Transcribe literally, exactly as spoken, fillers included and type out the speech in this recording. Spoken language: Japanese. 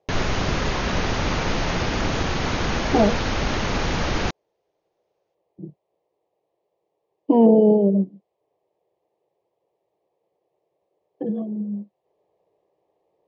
はい。うん。うん。